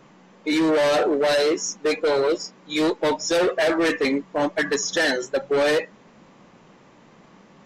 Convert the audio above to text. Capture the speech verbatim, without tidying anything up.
"You are wise because you observe everything from a distance," the boy